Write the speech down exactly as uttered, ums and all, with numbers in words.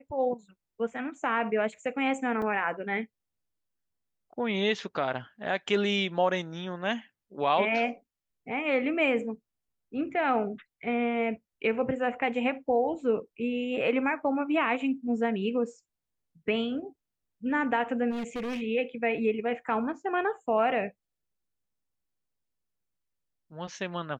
repouso. Você não sabe, eu acho que você conhece meu namorado, né? Conheço, cara. É aquele moreninho, né? O alto. É, é ele mesmo. Então, é, eu vou precisar ficar de repouso e ele marcou uma viagem com os amigos, bem na data da minha cirurgia, que vai, e ele vai ficar uma semana fora. Uma semana